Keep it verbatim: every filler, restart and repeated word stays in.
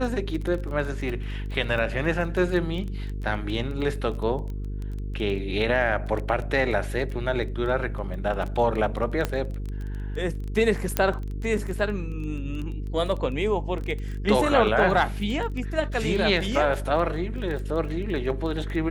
se quita de primera. Es decir, generaciones antes de mí también les tocó que era por parte de la S E P una lectura recomendada por la propia S E P. Eh, tienes que estar, tienes que estar mmm, jugando conmigo porque ¿viste Ojalá. la ortografía? ¿Viste la caligrafía? Sí, está, está horrible, está horrible. Yo podría escribir